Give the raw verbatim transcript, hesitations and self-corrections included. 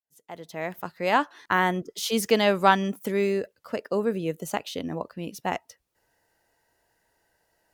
editor, Fakria, and she's going to run through a quick overview of the section and what can we expect.